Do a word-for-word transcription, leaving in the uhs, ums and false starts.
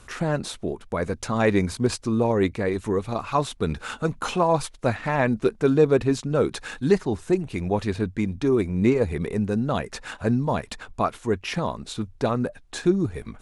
transport by the tidings Mister Lorry gave her of her husband, and clasped the hand that delivered his note, little thinking what it had been doing near him in the night, and might, but for a chance, have done to him.